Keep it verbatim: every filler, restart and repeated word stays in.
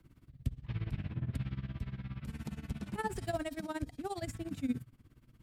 How's it going, everyone? You're listening to